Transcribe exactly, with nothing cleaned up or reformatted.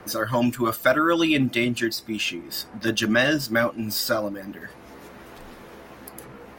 are home to a federally endangered species, the Jemez Mountain salamander.